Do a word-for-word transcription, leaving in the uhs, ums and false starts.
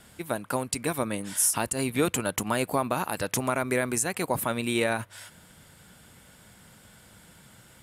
even county governments. Hata hivyo, tunatumai kwamba atatuma rambirambi zake kwa familia